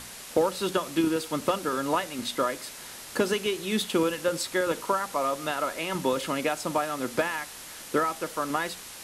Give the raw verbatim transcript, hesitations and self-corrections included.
Horses don't do this when thunder and lightning strikes because they get used to it. It doesn't scare the crap out of them out of ambush. When they got somebody on their back, they're out there for a nice